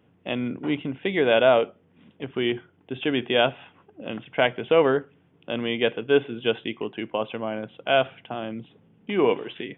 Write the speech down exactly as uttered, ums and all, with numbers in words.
And we can figure that out. If we distribute the f and subtract this over, then we get that this is just equal to plus or minus f times u over c.